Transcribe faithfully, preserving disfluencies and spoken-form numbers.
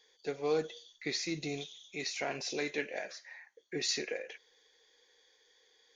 The word "Usidin" is translated as "Usirer".